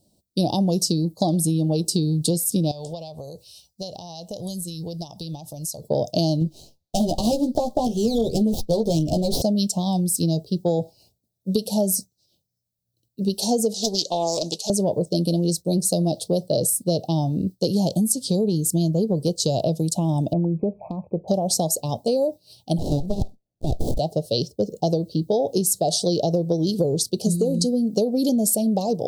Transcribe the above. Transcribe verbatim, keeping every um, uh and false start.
you know, I'm way too clumsy and way too just, you know, whatever, that, uh, that Lindsay would not be in my friend circle. And, and I even thought that here in this building. And there's so many times, you know, people, because, because of who we are and because of what we're thinking, and we just bring so much with us that, um, that, yeah, insecurities, man, they will get you every time. And we just have to put ourselves out there and have that that step of faith with other people, especially other believers, because mm-hmm. they're doing, they're reading the same Bible.